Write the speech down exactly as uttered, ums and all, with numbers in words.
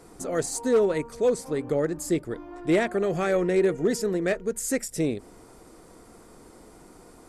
are still a closely guarded secret. The Akron, Ohio native recently met with six teams.